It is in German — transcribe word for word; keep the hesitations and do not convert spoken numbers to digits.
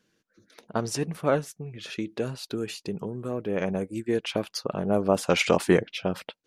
Am sinnvollsten geschieht das durch den Umbau der Energiewirtschaft zu einer Wasserstoffwirtschaft.